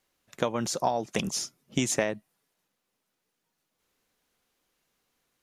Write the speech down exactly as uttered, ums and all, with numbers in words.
governs all things, he said.